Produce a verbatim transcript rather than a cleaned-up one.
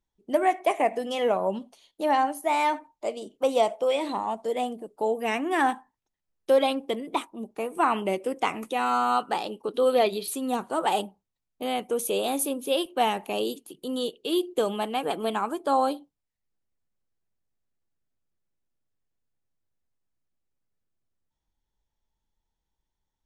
Lúc đó chắc là tôi nghe lộn, nhưng mà không sao, tại vì bây giờ tôi á họ tôi đang cố gắng ờ, tôi đang tính đặt một cái vòng để tôi tặng cho bạn của tôi vào dịp sinh nhật đó bạn, nên là tôi sẽ xem xét vào cái ý, nghĩ- ý tưởng mà nãy bạn mới nói với tôi.